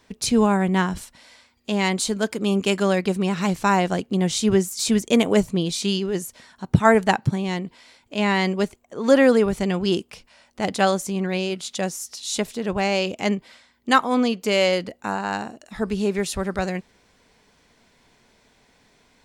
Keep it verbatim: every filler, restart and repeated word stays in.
two are enough. And she'd look at me and giggle or give me a high five. Like, you know, she was, she was in it with me. She was a part of that plan. And with literally within a week, that jealousy and rage just shifted away. And not only did uh, her behaviors toward her brother